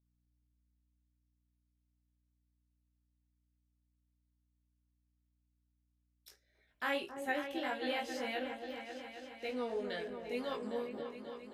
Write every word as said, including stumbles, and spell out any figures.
Ay, ¿sabes qué la hablé ayer? Tengo una, tengo muy...